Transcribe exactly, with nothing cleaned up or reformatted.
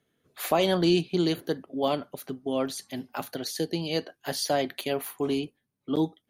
Finally he lifted one of the boards and, after setting it aside carefully, looked